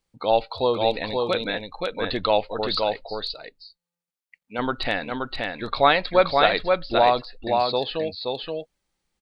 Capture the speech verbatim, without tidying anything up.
golf clothing, golf and, clothing equipment, and equipment, or to golf or course to golf sites. course sites. Number ten. Number ten. Your client's Your website, client's websites, blogs, blogs, and social, and social